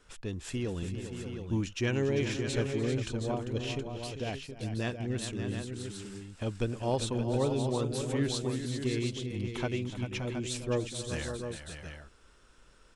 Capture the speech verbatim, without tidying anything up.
been feeling, whose generations have learned to walk a ship stacked in that nursery, have been also more than once fiercely engaged in cutting each other's throats there.